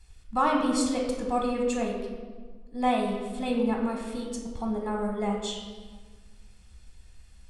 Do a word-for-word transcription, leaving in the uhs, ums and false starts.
By me slipped the body of Drake, lay flaming at my feet upon the narrow ledge.